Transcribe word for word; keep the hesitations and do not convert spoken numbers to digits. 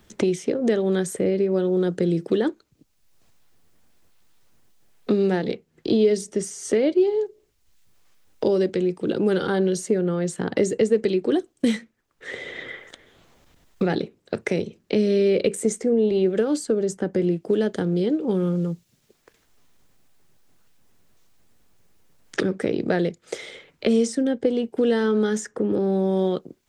ficticio de alguna serie o alguna película. Mm, Vale. ¿Y es de serie o de película? Bueno, ah, no, sí o no, esa. ¿Es, es de película? Vale, ok. Eh, ¿existe un libro sobre esta película también o no? No. Ok, vale. ¿Es una película más como